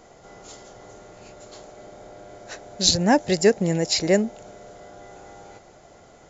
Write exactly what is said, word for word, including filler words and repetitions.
жена придет мне на член